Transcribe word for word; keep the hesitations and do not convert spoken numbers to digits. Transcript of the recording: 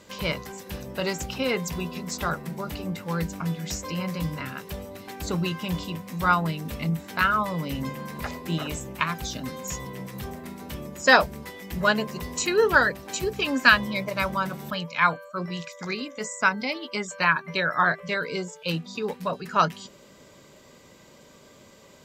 kids. But as kids, we can start working towards understanding that so we can keep growing and following these actions. So one of the two of our two things on here that I want to point out for week three this Sunday is that there are there is a Q, what we call a Q